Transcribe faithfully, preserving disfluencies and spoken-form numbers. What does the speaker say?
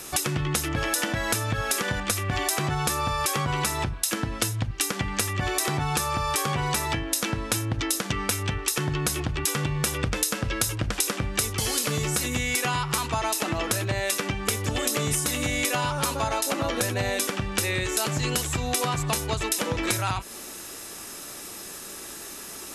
Les ansignos suas, stop was o programa.